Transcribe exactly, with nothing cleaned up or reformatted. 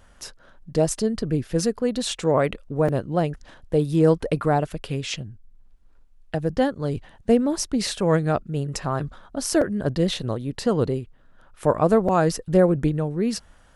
destined to be physically destroyed when at length they yield a gratification. Evidently, they must be storing up meantime a certain additional utility, for otherwise there would be no reason